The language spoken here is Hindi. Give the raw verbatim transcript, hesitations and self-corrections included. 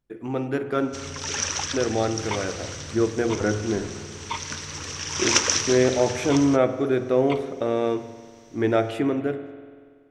मंदिर का निर्माण करवाया था जो अपने भारत में। इसमें ऑप्शन मैं आपको देता हूँ, मीनाक्षी मंदिर,